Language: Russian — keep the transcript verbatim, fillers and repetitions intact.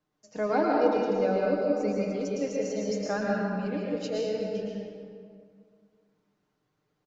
Острова ведут в диалог и взаимодействие со всеми странами в мире, включая Фиджи.